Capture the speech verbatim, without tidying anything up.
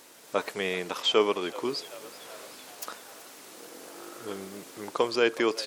רק מלחשוב על ריכוז. ובמקום זה הייתי רוצה